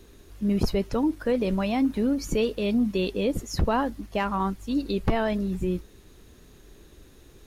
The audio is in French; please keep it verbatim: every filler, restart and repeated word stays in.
Nous souhaitons que les moyens du C N D S soient garantis et pérennisés.